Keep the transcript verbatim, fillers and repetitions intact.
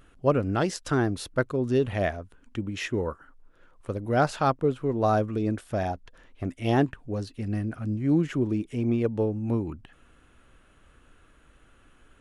What a nice time Speckle did have, to be sure, for the grasshoppers were lively and fat, and Ant was in an unusually amiable mood.